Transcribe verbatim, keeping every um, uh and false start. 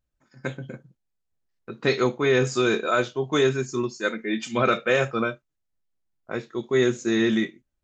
Eu, te- eu conheço, acho que eu conheço esse Luciano, que a gente mora perto, né? Acho que eu conheço ele.